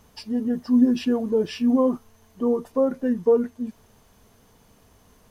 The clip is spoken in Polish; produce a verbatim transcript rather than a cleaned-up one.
Czy nie czuje się na siłach do otwartej walki?